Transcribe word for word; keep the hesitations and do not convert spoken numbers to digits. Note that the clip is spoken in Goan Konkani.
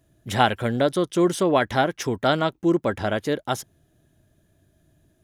झारखंडाचो चडसो वाठार छोटा नागपूर पठाराचेर आसा.